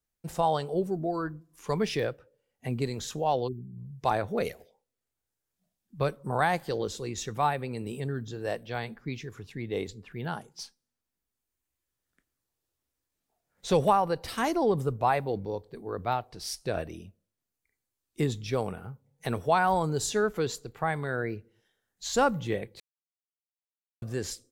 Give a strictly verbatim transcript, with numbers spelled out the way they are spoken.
falling overboard from a ship and getting swallowed by a whale, but miraculously surviving in the innards of that giant creature for three days and three nights. So while the title of the Bible book that we're about to study is Jonah, and while on the surface the primary subject of this